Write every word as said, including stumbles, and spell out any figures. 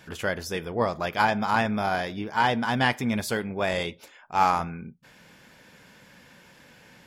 to try to save the world. Like I'm, I'm, uh, you, I'm, I'm acting in a certain way. Um,